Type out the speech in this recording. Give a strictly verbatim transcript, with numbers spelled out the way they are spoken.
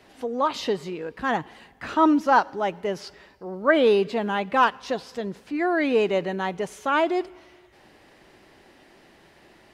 flushes you. It kind of comes up like this rage, and I got just infuriated, and I decided